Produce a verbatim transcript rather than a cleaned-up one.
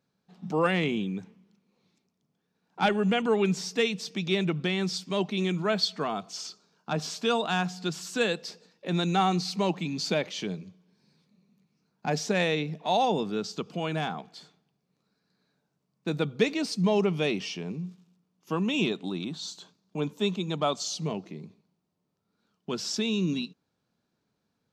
brain. I remember when states began to ban smoking in restaurants, I still asked to sit in the non-smoking section. I say all of this to point out that the biggest motivation, for me at least, when thinking about smoking, was seeing the